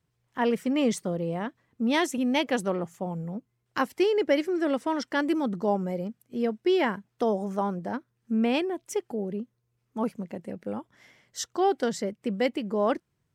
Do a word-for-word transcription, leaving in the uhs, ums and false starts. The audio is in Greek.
αληθινή ιστορία μιας γυναίκας δολοφόνου. Αυτή είναι η περίφημη δολοφόνος Κάντι Μοντγκόμερι, η οποία το ογδόντα με ένα τσεκούρι, όχι με κάτι απλό, σκότωσε την Μπέτι Γκόρτ